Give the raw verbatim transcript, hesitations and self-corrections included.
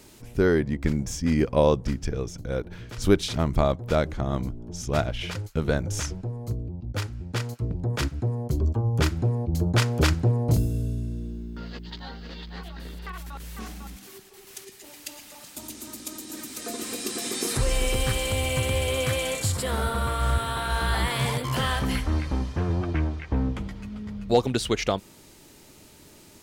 third. You can see all details at switchonpop.com slash events. Welcome to Switched On.